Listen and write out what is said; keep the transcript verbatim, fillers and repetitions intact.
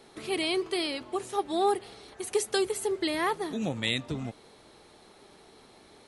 Gerente, por favor, es que estoy desempleada. Un momento, un momento.